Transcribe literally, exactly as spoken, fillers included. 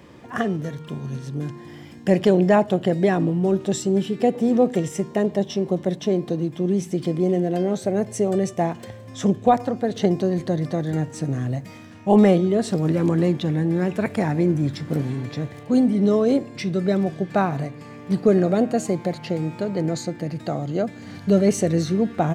Undertourism, perché è un dato che abbiamo molto significativo, che il settantacinque per cento dei turisti che viene nella nostra nazione sta sul quattro per cento del territorio nazionale, o meglio, se vogliamo leggerlo in un'altra chiave, in dieci province. Quindi noi ci dobbiamo occupare di quel novantasei per cento del nostro territorio, dove essere sviluppato